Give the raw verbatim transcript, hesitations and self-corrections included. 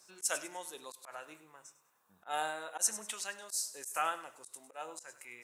salimos de los paradigmas. Uh, hace muchos años estaban acostumbrados a que